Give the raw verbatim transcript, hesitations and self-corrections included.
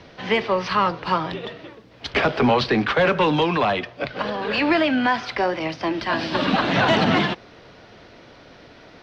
Viffle's Hog Pond. It's got the most incredible moonlight. Oh, you really must go there sometime.